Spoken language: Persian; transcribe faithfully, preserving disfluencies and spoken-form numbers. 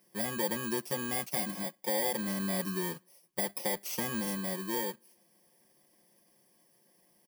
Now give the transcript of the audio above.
لن داره میگه که نه تنها غار معماریه و کاپشن معماریه